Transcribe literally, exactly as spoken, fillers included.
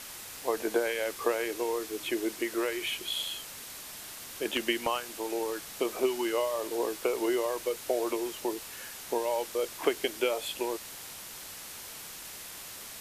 Lord, today I pray, Lord, that you would be gracious, that you be mindful, Lord, of who we are, Lord, that we are but mortals. We're, we're all but quick and dust, Lord.